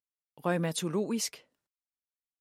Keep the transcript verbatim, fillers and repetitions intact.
Reumatologisk